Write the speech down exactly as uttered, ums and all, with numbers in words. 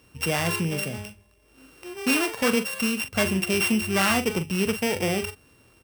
jazz music. We recorded Steve's presentations live at the beautiful old